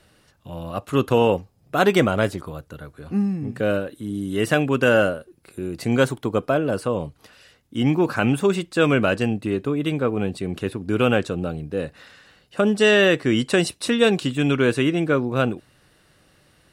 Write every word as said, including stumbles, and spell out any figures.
어, 앞으로 더 빠르게 많아질 것 같더라고요. 음. 그러니까 이 예상보다 그 증가 속도가 빨라서 인구 감소 시점을 맞은 뒤에도 일 인 가구는 지금 계속 늘어날 전망인데 현재 그 이천십칠 년 기준으로 해서 일 인 가구가 한